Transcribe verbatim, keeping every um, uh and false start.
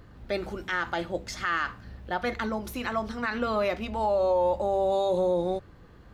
เป็นคุณอาไปหกฉากแล้วเป็นอารมณ์ซีนอารมณ์ทั้งนั้นเลยอ่ะพี่โบโอ้